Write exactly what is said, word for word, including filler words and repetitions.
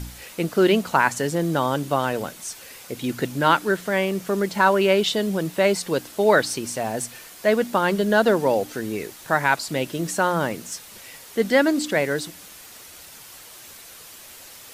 including classes in nonviolence. If you could not refrain from retaliation when faced with force, he says, they would find another role for you, perhaps making signs. The demonstrators